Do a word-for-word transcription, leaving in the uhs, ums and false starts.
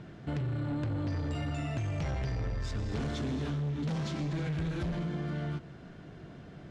像我这样拥挤的人，